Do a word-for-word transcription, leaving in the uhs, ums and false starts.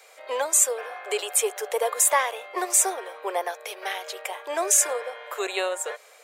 Non solo, delizie tutte da gustare. Non solo, una notte magica. Non solo, curioso.